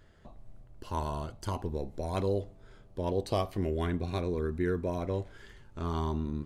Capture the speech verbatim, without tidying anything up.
top of a bottle, bottle top from a wine bottle or a beer bottle. Um,